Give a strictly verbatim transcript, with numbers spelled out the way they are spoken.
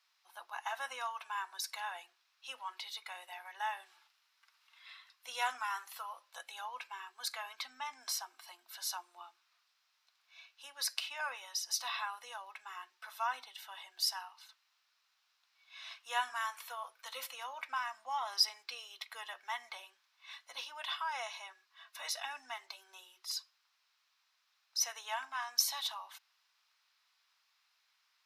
that wherever the old man was going, he wanted to go there alone. The young man thought that the old man was going to mend something for someone. He was curious as to how the old man provided for himself. The young man thought that if the old man was indeed good at mending, that he would hire him for his own mending needs. So the young man set off